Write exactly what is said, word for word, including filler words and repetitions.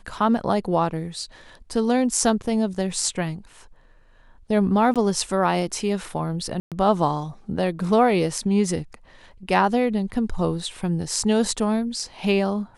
comet-like waters, to learn something of their strength, their marvelous variety of forms, and above all, their glorious music, gathered and composed from the snowstorms, hail,